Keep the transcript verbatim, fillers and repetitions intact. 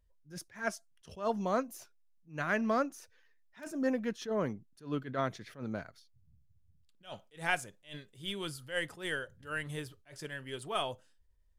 this past twelve months, nine months, hasn't been a good showing to Luka Doncic from the Mavs. No, it hasn't. And he was very clear during his exit interview as well